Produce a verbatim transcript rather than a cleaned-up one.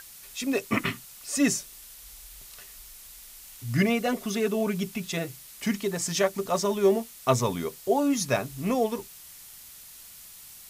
Şimdi siz güneyden kuzeye doğru gittikçe Türkiye'de sıcaklık azalıyor mu? Azalıyor. O yüzden ne olur?